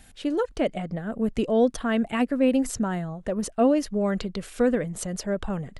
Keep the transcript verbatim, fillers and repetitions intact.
She looked at Edna with the old-time aggravating smile that was always warranted to further incense her opponent.